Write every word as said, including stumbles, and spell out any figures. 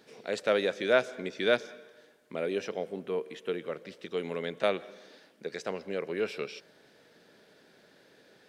a esta bella ciudad, mi ciudad, maravilloso conjunto histórico, artístico y monumental del que estamos muy orgullosos.